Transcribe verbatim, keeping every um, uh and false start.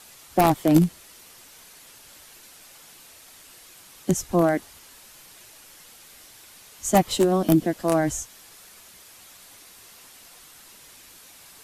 Golfing. Sport. Sexual intercourse.